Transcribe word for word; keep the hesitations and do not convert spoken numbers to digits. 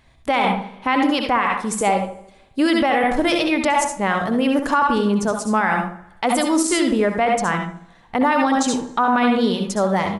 Then, handing it back, he said, "You had better put it in your desk now and leave the copying until tomorrow, as it will soon be your bedtime, and I want you on my knee until then."